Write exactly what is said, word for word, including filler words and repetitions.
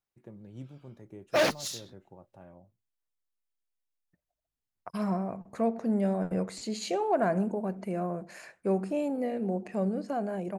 때문에 이 부분 되게 조심하셔야 될 것 같아요. 아, 그렇군요. 역시 쉬운 건 아닌 것 같아요. 여기 있는 뭐 변호사나 이런